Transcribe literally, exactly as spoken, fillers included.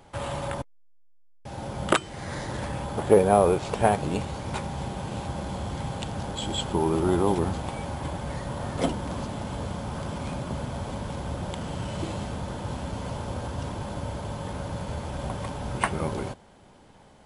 Okay, now that it's tacky, let's just fold it right over. Shall we?